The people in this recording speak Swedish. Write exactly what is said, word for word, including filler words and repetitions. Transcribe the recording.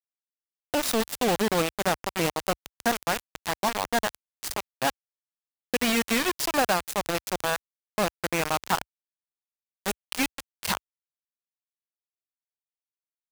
Och så står vi då inför det problemet att själva inte kan vara den stället. För det är ju du som är den som liksom är förfördelad här. Men Gud kan.